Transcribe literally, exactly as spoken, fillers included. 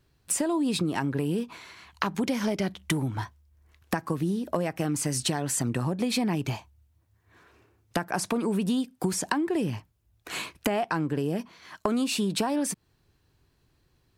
celou jižní Anglii a bude hledat dům. Takový, o jakém se s Gilesem dohodli, že najde. Tak aspoň uvidí kus Anglie. Té Anglie, o níž jí Giles